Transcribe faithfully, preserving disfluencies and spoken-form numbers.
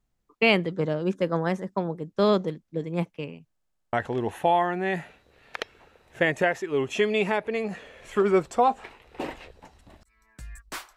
Gente, pero viste cómo es, es como que todo te, lo tenías que... Like a little fire in there. Fantastic little chimney happening through the top.